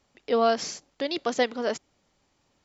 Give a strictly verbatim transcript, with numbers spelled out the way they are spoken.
it was twenty percent because I